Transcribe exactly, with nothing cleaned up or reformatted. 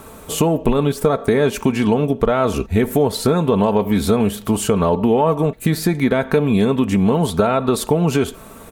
um plano estratégico de longo prazo, reforçando a nova visão institucional do órgão, que seguirá caminhando de mãos dadas com o gestor